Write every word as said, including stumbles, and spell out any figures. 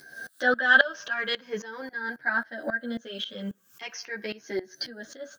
Delgado started his own nonprofit organization, Extra Bases, to assist